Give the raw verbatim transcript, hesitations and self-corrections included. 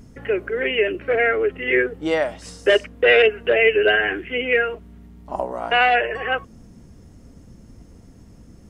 Agree in prayer with you. Yes. That today is the day that I am healed. All right. I have